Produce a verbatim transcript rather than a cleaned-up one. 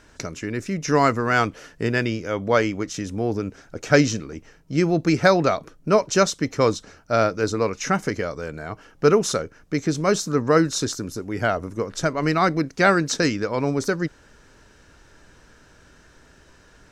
country, and if you drive around in any uh, way which is more than occasionally, you will be held up, not just because uh, there's a lot of traffic out there now, but also because most of the road systems that we have have got a temp. I mean, I would guarantee that on almost every